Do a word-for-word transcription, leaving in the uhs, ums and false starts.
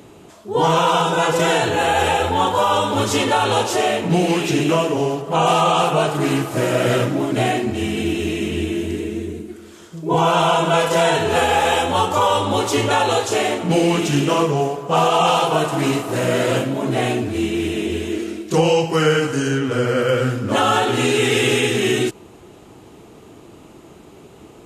wabatele mwako mujindalo che mujindalo abatwife muneni wabatele mwako mujindalo che mujindalo abatwife muneni tokwe dile nali